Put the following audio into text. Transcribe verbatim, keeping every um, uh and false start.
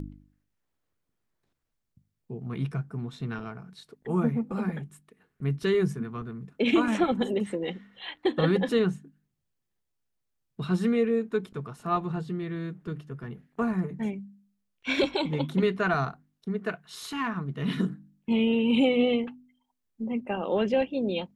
こうまあ、威嚇もしながら、ちょっと、おい、おいっつって、めっちゃ言うんですよね、バドミントン。え、おいそうなんですね。あめっちゃ言うんです。もう始めるときとか、サーブ始めるときとかに、おいっつって、はい。で、決めたら、決めたら、シャーみたいな。へえ、なんか、お上品にやっ